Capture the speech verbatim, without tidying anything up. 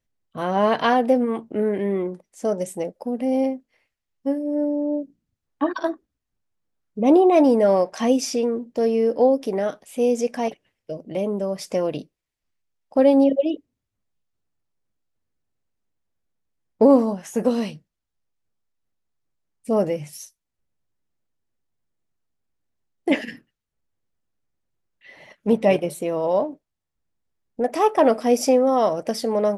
あーあー、でも、うんうん、そうですね。これ、うーん、あ、何々の改新という大きな政治改革と連動しており、これにより、おお、すごい。そうです。みたいですよ。まあ大化の改新は私もな